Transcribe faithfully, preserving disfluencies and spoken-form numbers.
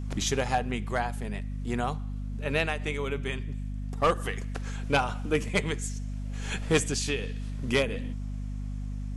You should have had me graph in it, you know? And then I think it would have been perfect. Nah, the game is, it's the shit. Get it.